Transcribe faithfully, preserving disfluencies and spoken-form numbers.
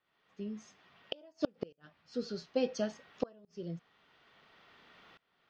Hastings era soltera, sus sospechas fueron silenciadas.